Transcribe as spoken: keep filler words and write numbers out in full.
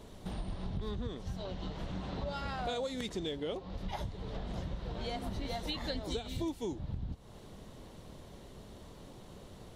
Mm-hmm. So good. Wow. Hey, what are you eating there, girl? Yes, yes. We continue. Is that fufu?